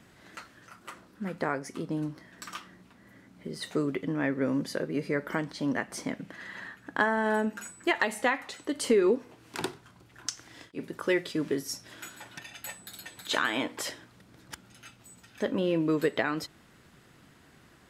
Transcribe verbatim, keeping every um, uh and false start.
My dog's eating his food in my room, so if you hear crunching, that's him. Um, yeah, I stacked the two. The clear cube is giant. Let me move it down.